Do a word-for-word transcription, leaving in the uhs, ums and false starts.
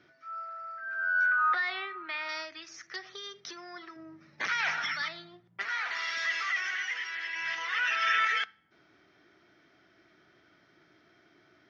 पर मैं रिस्क ही क्यों लूं भाई।